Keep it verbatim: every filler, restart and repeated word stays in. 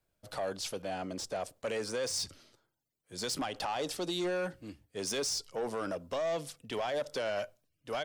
cards for them and stuff. But is this is this my tithe for the year? Hmm. Is this over and above? Do I have to do I